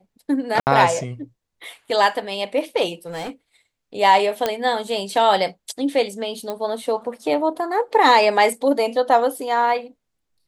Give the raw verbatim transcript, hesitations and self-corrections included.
na Ah, praia. sim. Que lá também é perfeito, né? E aí eu falei, não, gente, olha, infelizmente não vou no show porque eu vou estar na praia, mas por dentro eu tava assim, ai.